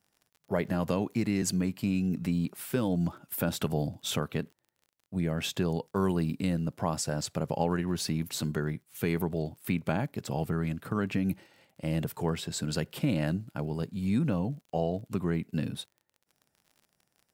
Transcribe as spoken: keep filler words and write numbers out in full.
Right now, though, it is making the film festival circuit. We are still early in the process, but I've already received some very favorable feedback. It's all very encouraging. And of course, as soon as I can, I will let you know all the great news.